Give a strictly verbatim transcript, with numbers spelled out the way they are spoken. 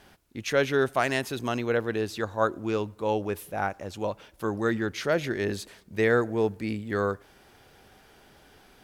You treasure finances, money, whatever it is, your heart will go with that as well. For where your treasure is, there will be your